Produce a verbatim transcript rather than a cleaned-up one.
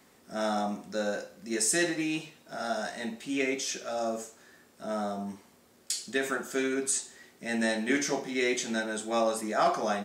Um, the, the acidity uh, and pH of um, different foods, and then neutral pH, and then as well as the alkaline